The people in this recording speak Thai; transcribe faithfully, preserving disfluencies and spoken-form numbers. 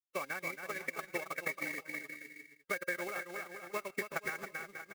ก่อนหน้านี้ก็ยังเป็นตัวปกติดีเพื่อจะไปรู้ล่ะว่าเขาคิดแบบนั้น